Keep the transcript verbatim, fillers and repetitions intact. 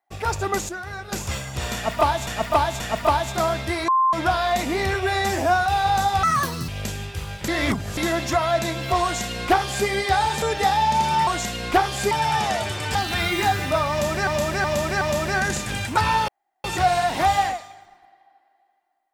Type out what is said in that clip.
Customer service, a five, a five, a five-star deal right here in home. Your driving force, come see us today. Come see Elliott Motors, Motors, miles ahead.